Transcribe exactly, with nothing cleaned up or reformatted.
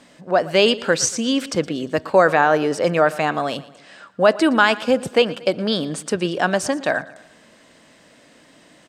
what they perceive to be the core values in your family. What do my kids think it means to be a Masinter?